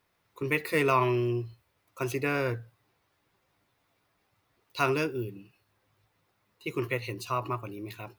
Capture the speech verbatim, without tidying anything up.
คุณเพชรเคยลอง consider ทางเลือกอื่นที่คุณเพชรเห็นชอบมากกว่านี้ไหมครับ